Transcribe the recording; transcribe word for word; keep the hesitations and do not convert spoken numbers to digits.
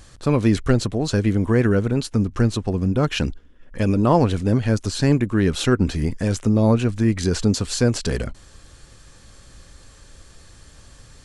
Some of these principles have even greater evidence than the principle of induction, and the knowledge of them has the same degree of certainty as the knowledge of the existence of sense data.